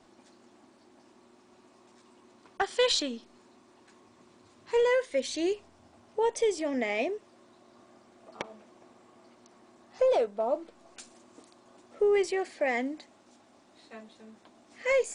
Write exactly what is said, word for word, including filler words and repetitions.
A fishy. Hello, fishy. What is your name? Bob. Hello, Bob. Who is your friend? Samson. Hi,